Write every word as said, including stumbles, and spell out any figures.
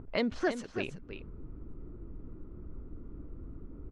implicitly. implicitly.